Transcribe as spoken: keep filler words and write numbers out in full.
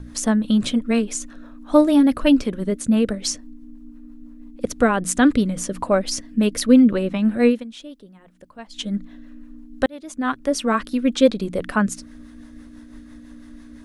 some ancient race, wholly unacquainted with its neighbors. Its broad stumpiness, of course, makes wind-waving or even shaking out of the question, but it is not this rocky rigidity that constitutes